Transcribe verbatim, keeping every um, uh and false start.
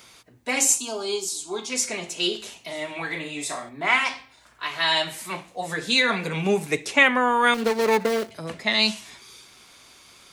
The best deal is we're just going to take and we're going to use our mat. I have over here, I'm going to move the camera around a little bit, okay?